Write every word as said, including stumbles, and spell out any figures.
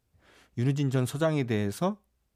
윤우진 전 서장에 대해서